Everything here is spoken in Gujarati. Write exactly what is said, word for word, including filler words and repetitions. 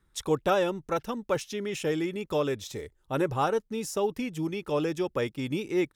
ચકોટ્ટાયમ પ્રથમ પશ્ચિમી શૈલીની કોલેજ છે અને ભારતની સૌથી જૂની કોલેજો પૈકીની એક